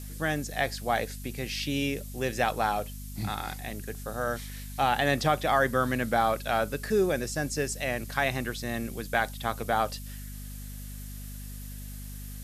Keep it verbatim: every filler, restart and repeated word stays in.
friend's ex-wife because she lives out loud, uh, and good for her. Uh, and then talked to Ari Berman about uh, the coup and the census, and Kaya Henderson was back to talk about